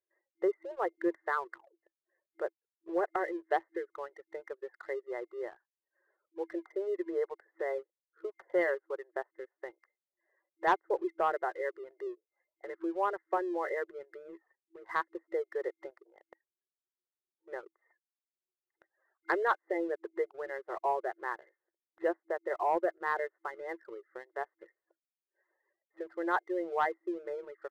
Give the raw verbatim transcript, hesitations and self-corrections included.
They seem like good foundries, but what are investors going to think of this crazy idea? We'll continue to be able to say, who cares what investors think? That's what we thought about Airbnb, and if we want to fund more Airbnbs, we have to stay good at thinking it. Notes. I'm not saying that the big winners are all that matters, just that they're all that matters financially for investors. Since we're not doing Y C mainly for